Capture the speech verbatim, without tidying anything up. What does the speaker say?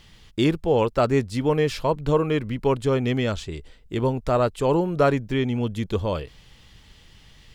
এরপর তাদের জীবনে সব ধরনের বিপর্যয় নেমে আসে এবং তারা চরম দারিদ্র্যে নিমজ্জিত হয়।